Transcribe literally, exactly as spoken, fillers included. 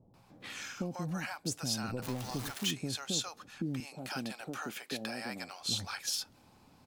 Or perhaps the sound of a block of cheese or soap being cut in a perfect diagonal slice.